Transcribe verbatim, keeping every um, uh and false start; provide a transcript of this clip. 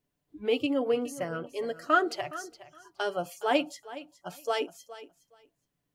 making a wing sound in the context of a flight, a flight,